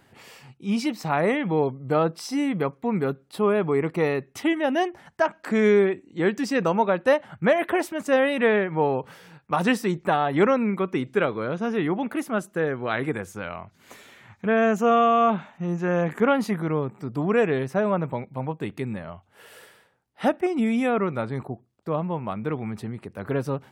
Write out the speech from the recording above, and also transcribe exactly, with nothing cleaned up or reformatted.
이십사 일 뭐 몇 시 몇 분 몇 초에 뭐 이렇게 틀면은 딱 그 열두 시에 넘어갈 때 메리 크리스마스를 뭐 맞을 수 있다 이런 것도 있더라고요. 사실 요번 크리스마스 때 뭐 알게 됐어요. 그래서 이제 그런 식으로 또 노래를 사용하는 방, 방법도 있겠네요. 해피 뉴 이어로 나중에 곡도 한번 만들어 보면 재밌겠다. 그래서